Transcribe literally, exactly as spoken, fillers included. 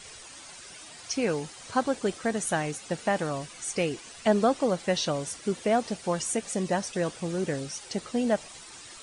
two. Publicly criticized the federal, state, and local officials who failed to force six industrial polluters to clean up